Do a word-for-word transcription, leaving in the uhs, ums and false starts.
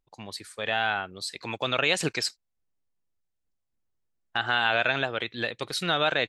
como si fuera, no sé, como cuando rayas el queso. Ajá, agarran las barritas, la- porque es una barra de